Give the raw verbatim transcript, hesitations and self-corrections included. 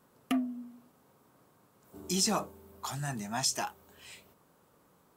以上、こんなん出ました。